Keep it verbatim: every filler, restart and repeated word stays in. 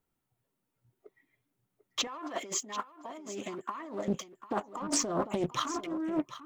Java is not only an island, but also a popular